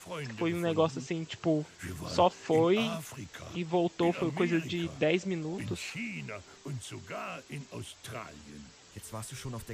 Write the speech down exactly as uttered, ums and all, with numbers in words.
Foi um negócio assim, tipo, só foi e voltou, foi coisa de dez minutos.